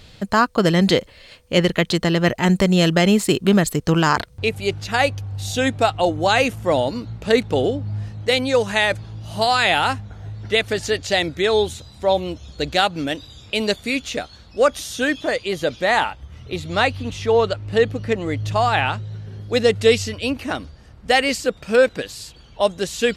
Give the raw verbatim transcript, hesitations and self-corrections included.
தாக்குதல் என்று எதிர்க்கட்சித் தலைவர் ஆந்தனி அல்பனீசி விமர்சித்துள்ளார். If you take super away from people, then you'll have higher deficits and bills from the government in the future. What super is about is making sure that people can retire with a decent income. That is the purpose of the super